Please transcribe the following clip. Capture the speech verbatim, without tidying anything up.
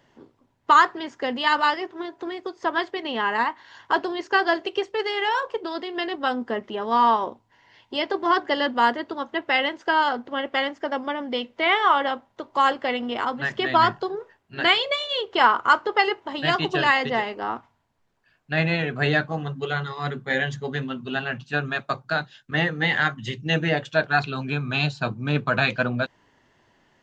बात मिस कर दिया, अब आगे तुम्हें तुम्हें कुछ समझ में नहीं आ रहा है और तुम इसका गलती किस पे दे रहे हो कि दो दिन मैंने बंक कर दिया। वाह, ये तो बहुत गलत बात है। तुम अपने पेरेंट्स का तुम्हारे पेरेंट्स का नंबर हम देखते हैं और अब तो कॉल करेंगे। अब नहीं इसके नहीं नहीं बाद तुम नहीं नहीं नहीं क्या, अब तो पहले नहीं भैया को टीचर बुलाया टीचर जाएगा। नहीं नहीं, भैया को मत बुलाना और पेरेंट्स को भी मत बुलाना टीचर। मैं पक्का, मैं मैं आप जितने भी एक्स्ट्रा क्लास लोगे मैं सब में पढ़ाई करूंगा।